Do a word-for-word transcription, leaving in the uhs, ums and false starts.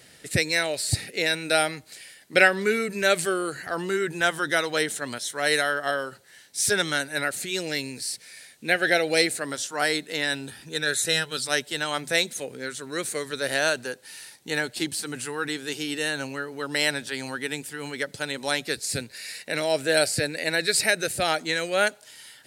everything else. And um, but our mood never our mood never got away from us, right? Our our sentiment and our feelings never got away from us, right? And you know, Sam was like, you know, I'm thankful there's a roof over the head that, you know, keeps the majority of the heat in, and we're we're managing and we're getting through, and we got plenty of blankets and and all of this. And and I just had the thought, you know what?